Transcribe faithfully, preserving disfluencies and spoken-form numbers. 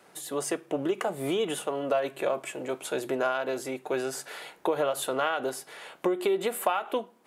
Se você publica vídeos falando da Ike Option, de opções binárias e coisas correlacionadas, porque de fato